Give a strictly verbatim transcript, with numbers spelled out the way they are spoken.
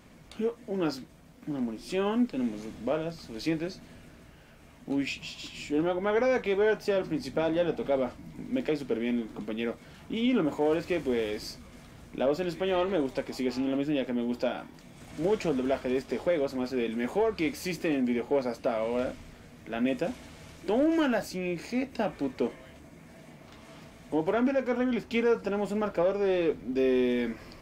Unas, una munición, tenemos balas suficientes. Uy, me, me agrada que Bert sea el principal, ya le tocaba. Me cae súper bien el compañero. Y lo mejor es que pues la voz en español me gusta que siga siendo la misma, ya que me gusta mucho el doblaje de este juego. Se me hace del mejor que existe en videojuegos hasta ahora, la neta. Toma la sinjeta, puto. Como podrán ver acá arriba a la izquierda tenemos un marcador de... de